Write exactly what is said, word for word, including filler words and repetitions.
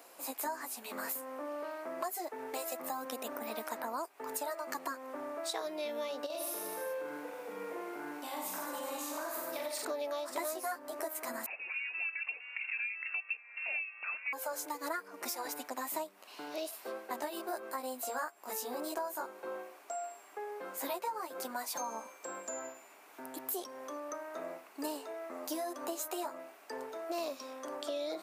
説を始めます。まず面接を受けてくれる方はこちらの方、少年 Y です。よろしくお願いします。よろしくお願いします。私がいくつかの放送しながら復唱してください。はい。アドリブアレンジはご自由にどうぞ。それでは行きましょう。いち、ねえギューってしてよ。ねえギュー